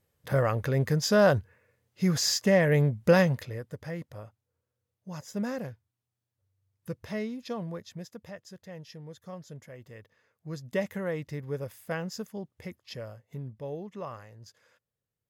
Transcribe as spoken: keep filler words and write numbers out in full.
her uncle in concern. He was staring blankly at the paper. "What's the matter?" The page on which Mister Pett's attention was concentrated was decorated with a fanciful picture in bold lines